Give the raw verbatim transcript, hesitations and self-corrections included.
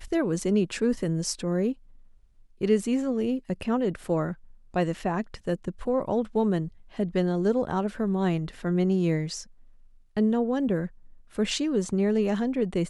If there was any truth in the story, it is easily accounted for by the fact that the poor old woman had been a little out of her mind for many years. And no wonder, for she was nearly a hundred, they